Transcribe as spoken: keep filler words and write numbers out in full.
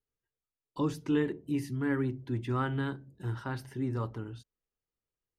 Ostler is married to Joanna and has three daughters.